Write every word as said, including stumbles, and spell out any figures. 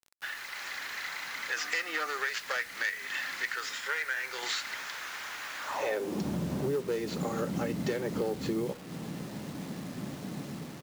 as any other race bike made, because the frame angles and wheelbase are identical to